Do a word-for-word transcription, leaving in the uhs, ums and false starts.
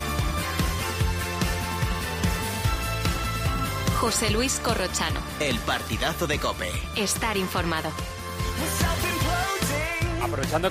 José Luis Corrochano. El partidazo de COPE. Estar informado. Aprovechando